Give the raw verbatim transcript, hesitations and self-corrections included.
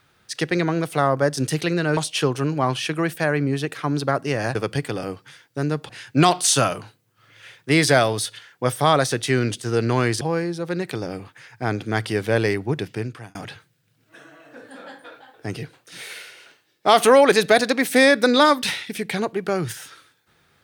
skipping among the flower beds and tickling the nose of lost children while sugary fairy music hums about the air of a piccolo, then the... Not so! These elves were far less attuned to the noise of a Niccolo, and Machiavelli would have been proud. Thank you. After all, it is better to be feared than loved, if you cannot be both.